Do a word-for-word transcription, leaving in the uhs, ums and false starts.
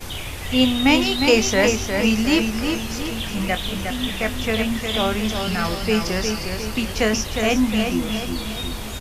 In many cases, we live in the capturing stories on our pages, pictures and videos.